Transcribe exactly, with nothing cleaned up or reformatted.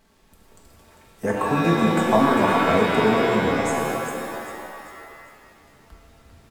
Erkundigen kann man nach weiteren Hinweisen.